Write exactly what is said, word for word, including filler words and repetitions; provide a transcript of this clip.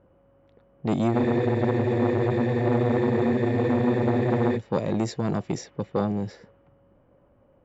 Did you for at least one of its performers?